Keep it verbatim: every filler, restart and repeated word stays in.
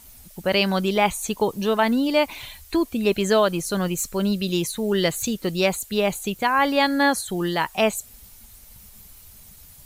occuperemo di lessico giovanile. Tutti gli episodi sono disponibili sul sito di S B S Italian, sulla S